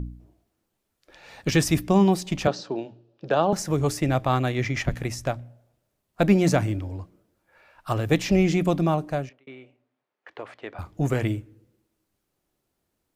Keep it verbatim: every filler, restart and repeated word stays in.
Že si v plnosti času dal svojho syna Pána Ježíša Krista, aby nezahynul, ale večný život mal každý, kto v teba uverí.